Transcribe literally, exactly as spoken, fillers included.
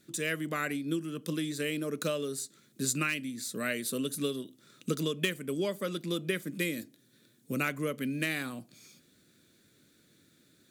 to everybody, new to the police. They ain't know the colors. This nineties, right? So it looks a little look a little different. The warfare looked a little different then. When I grew up and now,